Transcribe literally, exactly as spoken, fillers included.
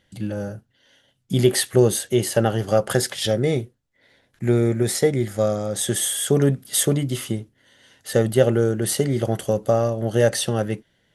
il, euh, il explose et ça n'arrivera presque jamais. Le, le sel, il va se solo- solidifier. Ça veut dire le, le sel, il rentre pas en réaction avec